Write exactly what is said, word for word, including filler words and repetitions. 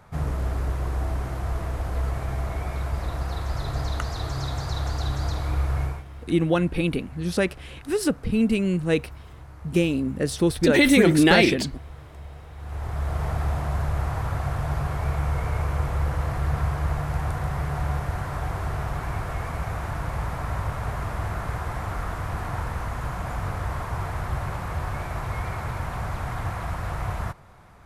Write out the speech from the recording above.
In one painting. It's just like, if this is a painting, like, game that's supposed to be, it's like, free expression. Night.